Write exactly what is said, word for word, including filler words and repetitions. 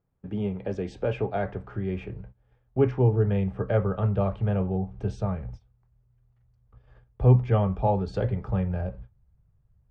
being as a special act of creation, which will remain forever undocumentable to science. Pope John Paul the Second claimed that